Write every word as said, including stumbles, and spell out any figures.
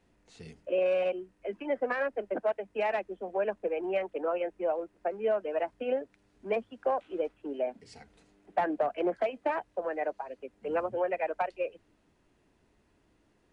Sí. El, el fin de semana se empezó a testear aquellos vuelos que venían, que no habían sido aún suspendidos, de Brasil, México y de Chile. Exacto. Tanto en Ezeiza como en Aeroparque. Tengamos en cuenta que Aeroparque